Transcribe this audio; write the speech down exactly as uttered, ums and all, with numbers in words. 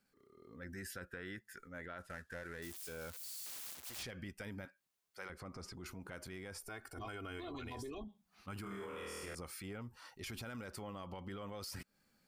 meg díszleteit, meg látványterveit kisebbíteni, mert tényleg fantasztikus munkát végeztek, tehát nagyon-nagyon jól néz, nagyon jól néz ki ez a film, és hogyha nem lett volna a Babylon, valószínűleg